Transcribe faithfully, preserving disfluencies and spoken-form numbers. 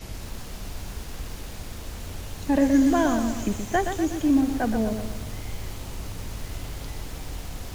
Розенбаум, Исаакиевский собор.